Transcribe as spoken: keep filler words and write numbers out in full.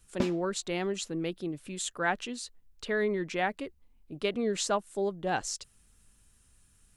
Any worse damage than making a few scratches, tearing your jacket, and getting yourself full of dust.